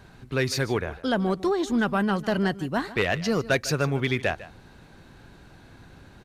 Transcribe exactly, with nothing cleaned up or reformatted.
Ample i segura. La moto és una bona alternativa? Peatge o taxa de mobilitat?